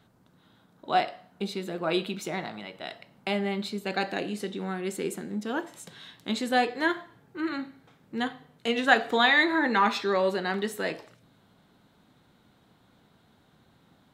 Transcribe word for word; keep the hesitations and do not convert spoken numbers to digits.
What? And she's like, why you keep staring at me like that? And then she's like, I thought you said you wanted to say something to Alexis. And she's like, no, mm-mm, no. And just like flaring her nostrils. And I'm just like,